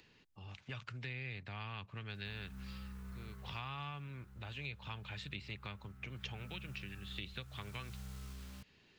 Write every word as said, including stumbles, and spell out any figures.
아, 야, 근데 나 그러면은 그 괌 나중에 괌 갈 수도 있으니까 그럼 좀 정보 좀 줄 수 있어? 관광